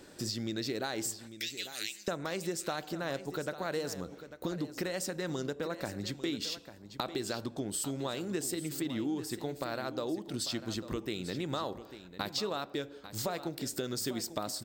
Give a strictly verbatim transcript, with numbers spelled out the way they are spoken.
de Minas Gerais ganha ainda mais destaque na época da quaresma, quando cresce a demanda pela carne de peixe. Apesar do consumo ainda ser inferior se comparado a outros tipos de proteína animal, a tilápia vai conquistando seu espaço